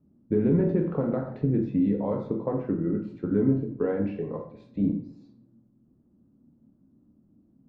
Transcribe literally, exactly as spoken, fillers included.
The limited conductivity also contributes to limited branching of the stems.